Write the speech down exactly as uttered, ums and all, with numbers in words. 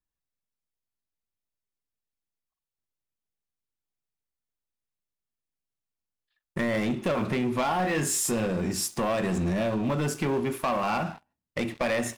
É, então, tem várias ah, histórias, né? Uma das que eu ouvi falar é que parece